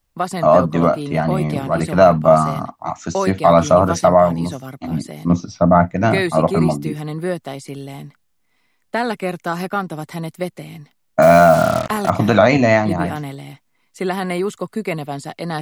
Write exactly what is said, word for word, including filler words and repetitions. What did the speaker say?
vasenpeukalokiin ja oikeaan isovarpaaseen, oikeaan kiinni vasempaan isovarpaaseen. Köysi kiristyy hänen vyötäisilleen. Tällä kertaa he kantavat hänet veteen. Älkää, Livi anelee, sillä hän ei usko kykenevänsä enää